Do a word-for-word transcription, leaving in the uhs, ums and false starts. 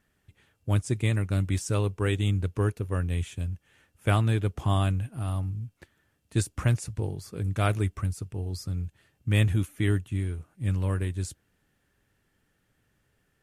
once again are going to be celebrating the birth of our nation, founded upon um, just principles and godly principles and men who feared you. And Lord, I just